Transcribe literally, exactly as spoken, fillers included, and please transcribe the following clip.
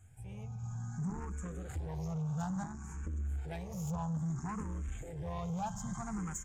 فیل رو طول خیابان میبندن و این زامبی ها رو هدایت میکنن به مسئله